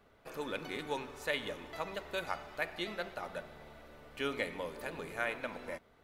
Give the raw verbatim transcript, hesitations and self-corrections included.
Thủ lĩnh nghĩa quân xây dựng thống nhất kế hoạch tác chiến đánh tàu địch. Trưa ngày mười tháng mười hai năm một nghìn